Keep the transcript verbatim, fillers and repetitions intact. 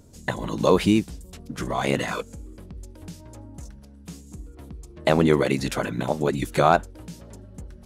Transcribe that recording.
And on a low heat, dry it out. And when you're ready to try to mount what you've got,